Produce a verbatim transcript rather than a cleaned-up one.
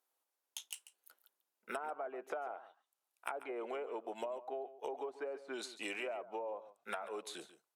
N'abalị taa, a ga-enwe okpomọkụ ogo Celsius iri abụọ na otu.